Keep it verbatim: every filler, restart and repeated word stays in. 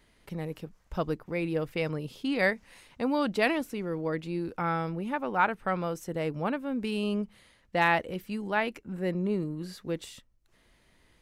Connecticut Public Radio family here, and we'll generously reward you. Um, we have a lot of promos today, one of them being that if you like the news, which